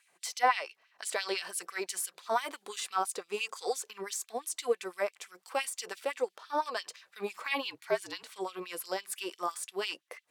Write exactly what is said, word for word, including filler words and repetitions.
Today, Australia has agreed to supply the Bushmaster vehicles in response to a direct request to the federal parliament from Ukrainian President Volodymyr Zelensky last week.